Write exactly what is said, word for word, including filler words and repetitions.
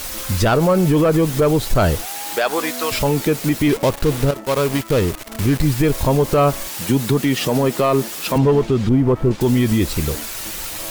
German যোগাযোগ ব্যবস্থায় ব্যবহৃত সংকেত লিপির অর্থোদ্ধার করার বিষয়ে ব্রিটিশদের ক্ষমতা যুদ্ধটির সময়কাল সম্ভবত দুই বছর কমিয়ে দিয়েছিল।